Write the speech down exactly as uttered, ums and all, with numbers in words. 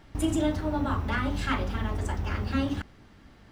จริงๆเราโทรมาบอกได้ค่ะเดี๋ยวทางเราจะจัดการให้ค่ะ